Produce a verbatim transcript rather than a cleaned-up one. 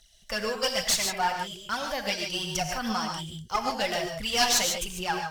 ರೋಗ ಲಕ್ಷಣವಾಗಿ ಅಂಗಗಳಿಗೆ ಜಖಮ್ಮಾಗಿ ಅವುಗಳ ಕ್ರಿಯಾಶೈಥಿಲ್ಯ